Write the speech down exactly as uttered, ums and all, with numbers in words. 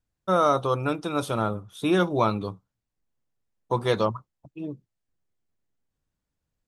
Ah, torneo internacional. Sigue jugando. Porque todo.